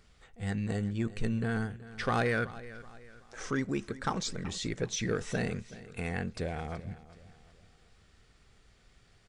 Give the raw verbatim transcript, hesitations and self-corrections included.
And then you can uh, try a free week of counseling to see if it's your thing. And um,